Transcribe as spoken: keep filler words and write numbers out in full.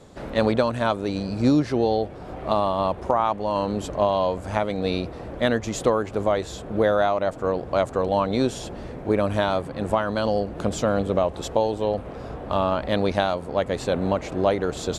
and we don't have the usual uh, problems of having the energy storage device wear out after a, after a long use. We don't have environmental concerns about disposal, uh, and we have, like I said, much lighter systems.